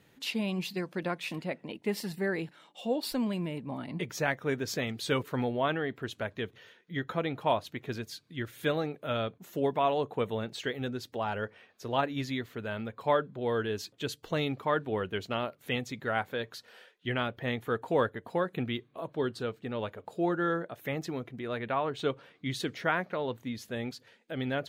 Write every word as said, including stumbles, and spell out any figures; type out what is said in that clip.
change their production technique. This is very wholesomely made wine. Exactly the same. So from a winery perspective, you're cutting costs because it's you're filling a four-bottle equivalent straight into this bladder. It's a lot easier for them. The cardboard is just plain cardboard. There's not fancy graphics. You're not paying for a cork. A cork can be upwards of, you know, like a quarter. A fancy one can be like a dollar. So you subtract all of these things. I mean, that's